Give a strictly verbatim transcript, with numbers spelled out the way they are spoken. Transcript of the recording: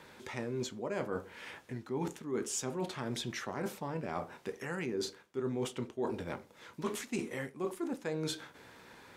pens, whatever, and go through it several times and try to find out the areas that are most important to them. Look for the, look for the things